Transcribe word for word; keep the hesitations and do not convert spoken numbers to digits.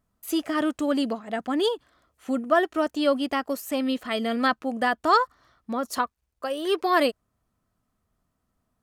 सिकारु टोली भएर पनि फुटबल प्रतियोगिताको सेमिफाइनलमा पुग्दा त म छक्कै परेँ।